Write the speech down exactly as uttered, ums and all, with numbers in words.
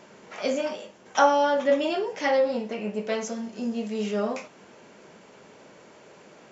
as in uh the minimum calorie intake it depends on individual